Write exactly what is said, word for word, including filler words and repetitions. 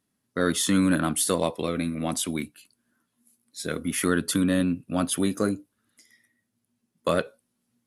very soon, and I'm still uploading once a week. So be sure to tune in once weekly. But